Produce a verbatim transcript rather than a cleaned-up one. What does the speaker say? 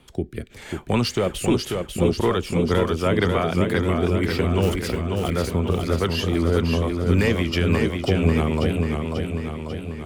skuplje. Ono što je apsurd, što u proračunu grada Zagreba nikad nije bilo više novca, a da smo to završili u jednoj neviđenoj komunalnoj